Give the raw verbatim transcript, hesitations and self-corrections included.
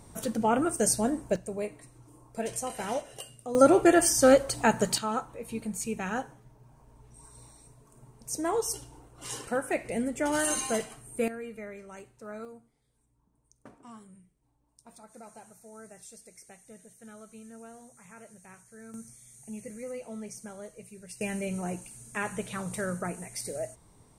At the bottom of this one, but the wick put itself out. A little bit of soot at the top, if you can see that. It smells perfect in the jar, but very, very light throw. Um, I've talked about that before. That's just expected with Vanilla Bean Noel. I had it in the bathroom, and you could really only smell it if you were standing like at the counter right next to it.